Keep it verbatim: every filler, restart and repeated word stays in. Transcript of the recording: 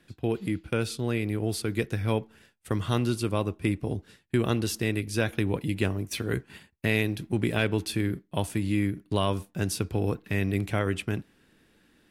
support you personally, and you also get the help from hundreds of other people who understand exactly what you're going through and will be able to offer you love and support and encouragement.